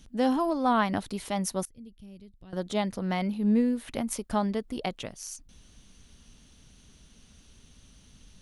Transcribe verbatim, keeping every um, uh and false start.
The whole line of defense was indicated by the gentleman who moved and seconded the address.